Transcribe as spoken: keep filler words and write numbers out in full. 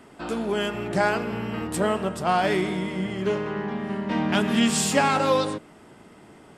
The wind can turn the tide, and these shadows